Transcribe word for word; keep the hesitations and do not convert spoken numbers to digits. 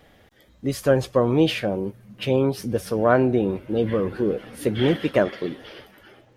This transformation changed the surrounding neighborhood significantly.